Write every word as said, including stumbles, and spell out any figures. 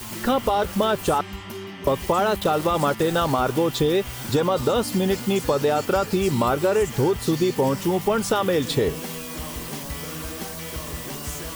આખા પાર્કમાં ચાર પગપાળા ચાલવા માટેના માર્ગો છે, જેમાં દસ મિનિટની પદયાત્રાથી માર્ગારેટ ધોધ સુધી પહોંચવું પણ સામેલ છે.